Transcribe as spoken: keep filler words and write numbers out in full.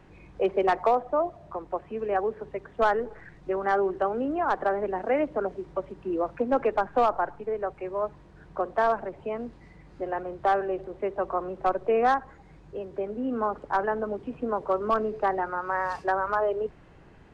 Es el acoso con posible abuso sexual de un adulto a un niño a través de las redes o los dispositivos. ¿Qué es lo que pasó a partir de lo que vos contabas recién del lamentable suceso con Misa Ortega? Entendimos, hablando muchísimo con Mónica, la mamá, la mamá de Misa,